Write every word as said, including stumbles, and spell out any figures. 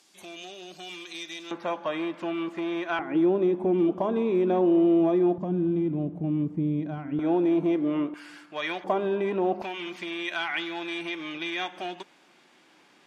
إذ التقيتم في أعينكم قليلا ويقللكم في أعينهم ويقللكم في أعينهم ليقضوا